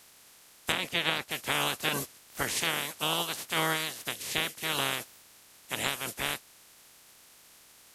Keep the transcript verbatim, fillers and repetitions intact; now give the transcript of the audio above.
Thank you, Doctor Tarleton, for sharing all the stories that shaped your life and have impacted